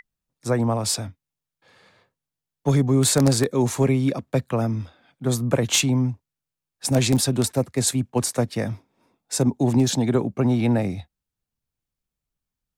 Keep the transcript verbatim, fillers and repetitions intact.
Zajímala se. Pohybuju se mezi euforií a peklem. Dost brečím. Snažím se dostat ke svý podstatě. Jsem uvnitř někdo úplně jiný.